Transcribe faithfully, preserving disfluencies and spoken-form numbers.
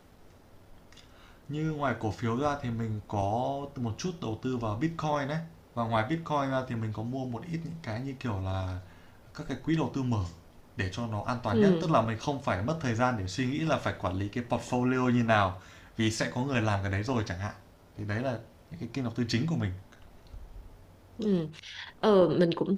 Như ngoài cổ phiếu ra thì mình có một chút đầu tư vào Bitcoin đấy. Và ngoài Bitcoin ra thì mình có mua một ít những cái như kiểu là các cái quỹ đầu tư mở để cho nó an toàn ừ. nhất. Tức là mình không phải mất thời gian để suy nghĩ là phải quản lý cái portfolio như nào, vì sẽ có người làm cái đấy rồi chẳng hạn. Thì đấy là những cái kênh đầu tư chính của mình. Ừ. Ờ, mình cũng